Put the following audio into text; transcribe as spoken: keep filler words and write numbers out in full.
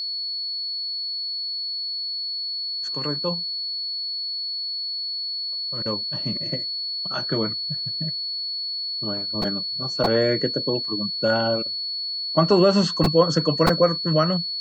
¿Es correcto? Pero, ah, qué bueno. Bueno, bueno, vamos a ver qué te puedo preguntar. ¿Cuántos huesos compo- se compone el cuerpo humano?